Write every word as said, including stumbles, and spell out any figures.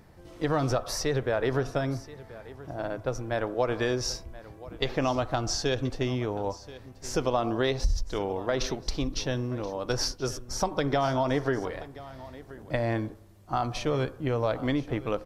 Everyone's upset about everything. Uh, it doesn't matter what it is. Economic uncertainty or civil unrest or racial tension, or this, there's something going on everywhere. And I'm sure that you're like many people, if